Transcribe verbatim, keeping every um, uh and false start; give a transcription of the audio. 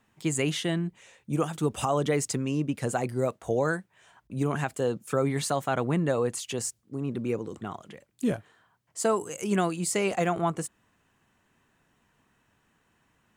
accusation. You don't have to apologize to me because I grew up poor. You don't have to throw yourself out a window. It's just we need to be able to acknowledge it. Yeah. So, you know, you say, I don't want this.